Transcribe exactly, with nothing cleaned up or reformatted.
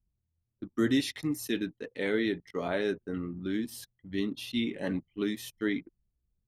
The British considered the area drier than Luce, Givenchy and Plough Street.